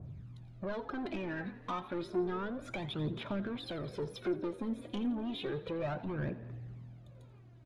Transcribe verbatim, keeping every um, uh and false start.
Welcome Air offers non-scheduled charter services for business and leisure throughout Europe.